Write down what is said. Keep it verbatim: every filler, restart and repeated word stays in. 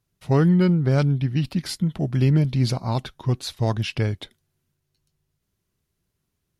Folgenden werden die wichtigsten Probleme dieser Art kurz vorgestellt.